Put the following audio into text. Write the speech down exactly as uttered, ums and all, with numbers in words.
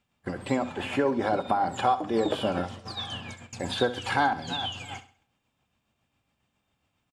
I'm going to attempt to show you how to find top dead center and set the timing